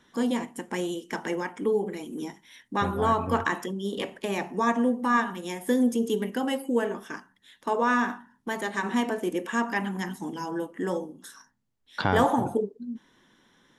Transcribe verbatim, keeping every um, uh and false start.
ก็อยากจะไปกลับไปวาดรูปอะไรอย่างเงี้ยบาไปงรอบก็วาดรูปอาจจะมีแอบแอบวาดรูปบ้างอะไรเงี้ยซึ่งจริงๆมันก็ไม่ควรหรอกค่ะเพราะว่ามันจะทำให้ประสิทธิภาพการทำงานของเราลดลงค่ะแล้วครับ ของคุณ